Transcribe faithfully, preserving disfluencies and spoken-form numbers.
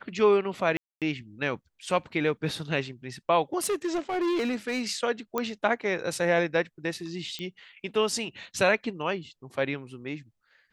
que o Joel não faria mesmo, né? Só porque ele é o personagem principal? Com certeza faria. Ele fez só de cogitar que essa realidade pudesse existir. Então, assim, será que nós não faríamos o mesmo?